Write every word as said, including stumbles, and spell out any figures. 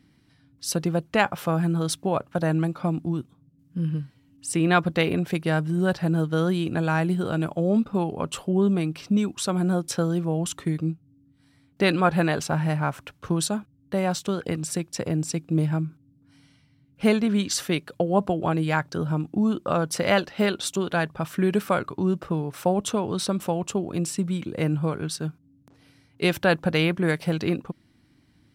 Så det var derfor, han havde spurgt, hvordan man kom ud. Mm-hmm. Senere på dagen fik jeg at vide, at han havde været i en af lejlighederne ovenpå og truet med en kniv, som han havde taget i vores køkken. Den måtte han altså have haft på sig, da jeg stod ansigt til ansigt med ham. Heldigvis fik overboerne jagtet ham ud, og til alt held stod der et par flyttefolk ude på fortovet, som foretog en civil anholdelse. Efter et par dage blev jeg kaldt ind på